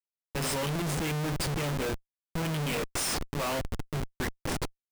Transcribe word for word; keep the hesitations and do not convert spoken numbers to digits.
as long as they were together twenty years, while increased.